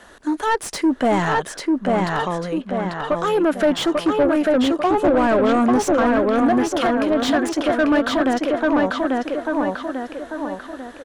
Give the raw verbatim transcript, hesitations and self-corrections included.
Now that's too bad. That's too bad, Holly. Well, I am afraid she'll keep away from me all the while we're on this island, and then I can't get a chance to give her my Kodak. Give her my Kodak. Give her my Kodak.